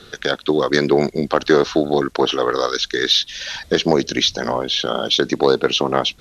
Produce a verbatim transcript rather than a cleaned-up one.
que actúa viendo un, un partido de fútbol, pues la verdad es que es, es muy triste, ¿no? Es, uh, ese tipo de personas